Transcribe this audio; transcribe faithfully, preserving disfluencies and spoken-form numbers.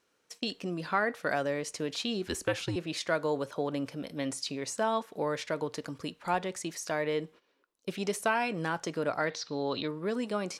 Feet can be hard for others to achieve, especially if you struggle with holding commitments to yourself or struggle to complete projects you've started. If you decide not to go to art school, you're really going to